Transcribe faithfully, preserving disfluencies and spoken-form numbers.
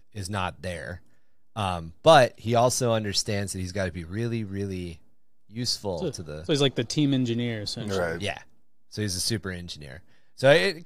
is not there. Um, but he also understands that he's got to be really, really useful so, to the... So he's like the team engineer, essentially. Right. Yeah. So he's a super engineer. So it